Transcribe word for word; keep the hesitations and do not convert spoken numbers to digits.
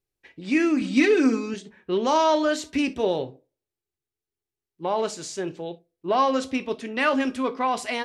You used lawless people. Lawless is sinful. Lawless people to nail him to a cross and